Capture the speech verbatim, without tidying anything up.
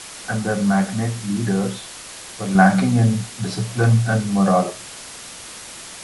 and their magnate leaders were lacking in discipline and morale.